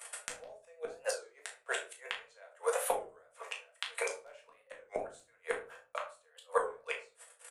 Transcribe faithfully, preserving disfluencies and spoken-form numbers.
The whole thing was no, you can bring a few days after with a photograph of it. We can especially add more studio upstairs. Over, please.